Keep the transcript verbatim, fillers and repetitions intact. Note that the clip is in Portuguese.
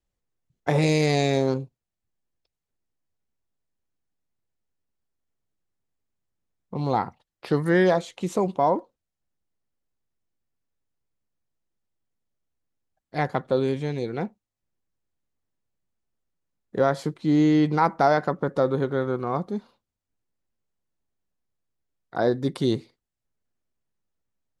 É, vamos lá. Deixa eu ver, acho que São Paulo é a capital do Rio de Janeiro, né? Eu acho que Natal é a capital do Rio Grande do Norte. Aí de quê?